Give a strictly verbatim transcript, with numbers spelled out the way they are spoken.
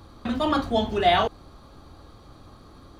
มึงต้องมาทวงกูแล้ว